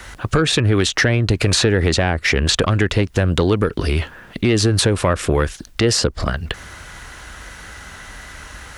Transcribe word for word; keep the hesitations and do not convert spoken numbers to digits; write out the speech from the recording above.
A person who is trained to consider his actions, to undertake them deliberately, is in so far forth disciplined.